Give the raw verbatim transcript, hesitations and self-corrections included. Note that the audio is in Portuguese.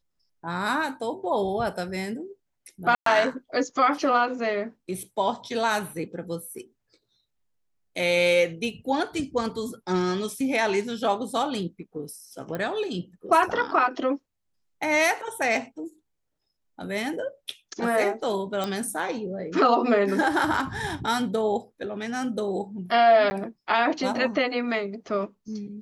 Ah, tô boa, tá vendo? Vai Vai, lá. o esporte e o lazer. Esporte e lazer para você. É, de quanto em quantos anos se realizam os Jogos Olímpicos? Agora é Olímpicos, Quatro a tá? quatro. É, tá certo. Tá vendo? É, Acertou, pelo menos saiu aí. pelo menos. Andou, pelo menos andou. É, arte e Vai lá. entretenimento. Hum.